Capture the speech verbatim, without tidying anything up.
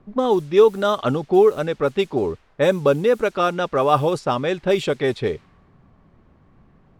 ઉદ્યોગમાં ઉદ્યોગના અનુકૂળ અને પ્રતિકૂળ એમ બંને પ્રકારના પ્રવાહો સામેલ થઈ શકે છે.